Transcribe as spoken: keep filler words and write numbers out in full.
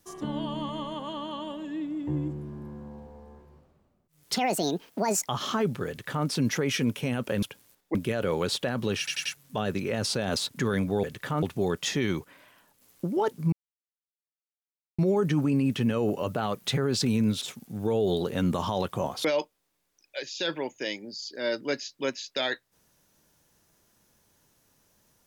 Terezin was a hybrid concentration camp and ghetto established by the S S during World War Two. What more do we need to know about Terezin's role in the Holocaust? Well, uh, several things. Uh, let's let's start